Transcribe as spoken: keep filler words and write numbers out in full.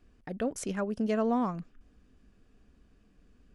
I don't see how we can get along.